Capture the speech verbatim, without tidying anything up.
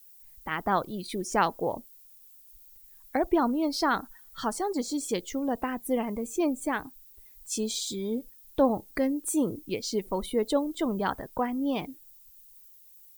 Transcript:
达到艺术效果。而表面上好像只是写出了大自然的现象，其实动跟静也是佛学中重要的观念。